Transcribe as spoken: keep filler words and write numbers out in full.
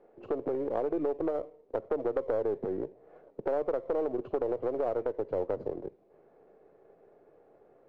ముడుచుకొని పోయి ఆల్రెడీ లోపల రక్తం గడ్డ తయారైపోయి తర్వాత రక్తనాళాలు ముడుచుకోవడం వల్ల సడన్గా హార్ట్ అటాక్ వచ్చే అవకాశం ఉంది.